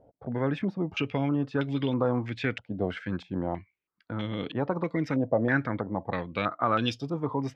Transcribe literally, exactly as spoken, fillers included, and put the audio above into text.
Próbowaliśmy sobie przypomnieć, jak wyglądają wycieczki do Oświęcimia. Yy, Ja tak do końca nie pamiętam tak naprawdę, ale niestety wychodzę z